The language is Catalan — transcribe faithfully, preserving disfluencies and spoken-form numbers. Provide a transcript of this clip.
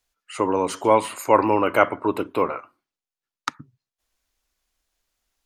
sobre les quals forma una capa protectora.